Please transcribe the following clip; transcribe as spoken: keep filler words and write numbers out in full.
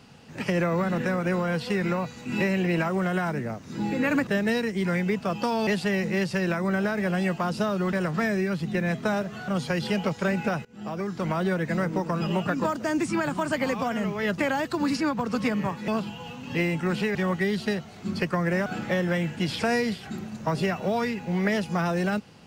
Pero bueno, tengo, debo decirlo, es el Laguna Larga. Tener, y los invito a todos, ese, ese Laguna Larga el año pasado, lo a los medios, si quieren estar, unos seiscientos treinta adultos mayores, que no es poco. Poca Importantísima la fuerza que le ponen. A... Te agradezco muchísimo por tu tiempo. E inclusive, lo que hice, se congrega el veintiséis, o sea, hoy, un mes más adelante.